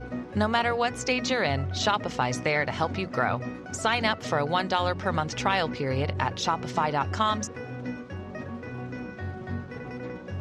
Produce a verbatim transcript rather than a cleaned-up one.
No matter what stage you're in, Shopify's there to help you grow. Sign up for a one dollar per month trial period at shopify dot com